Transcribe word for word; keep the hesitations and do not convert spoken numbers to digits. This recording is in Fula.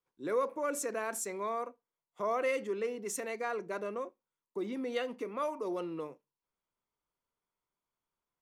Léopold Sédar Senghor hoorejo leydi Sénégal gadano ko yimiyanke mawɗo wonno.